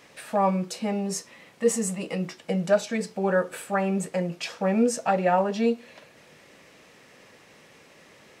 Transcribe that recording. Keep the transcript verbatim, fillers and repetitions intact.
from Tim's. This is the Industrious Border Frames and Trims ideology.